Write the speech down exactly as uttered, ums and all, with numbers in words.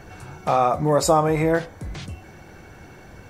Uh, Murasame here.